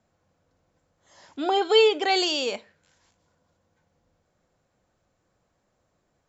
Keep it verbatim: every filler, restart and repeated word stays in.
мы выиграли